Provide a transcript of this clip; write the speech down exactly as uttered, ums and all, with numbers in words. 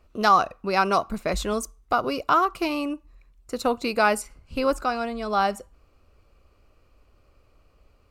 No, we are not professionals, but we are keen to talk to you guys, hear what's going on in your lives.